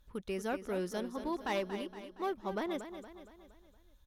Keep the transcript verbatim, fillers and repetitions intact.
ফুটেজৰ প্ৰয়োজন হ'বও পাৰে বুলি মই ভবা নাছিলোঁ।